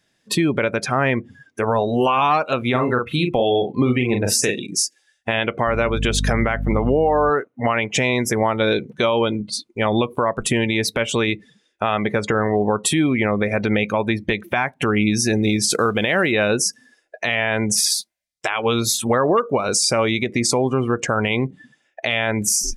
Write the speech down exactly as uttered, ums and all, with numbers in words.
too. But at the time, there were a lot of younger people moving into cities. And a part of that was just coming back from the war, wanting change. They wanted to go and, you know, look for opportunity, especially um, because during World War Two, you know, they had to make all these big factories in these urban areas. And that was where work was. So you get these soldiers returning, and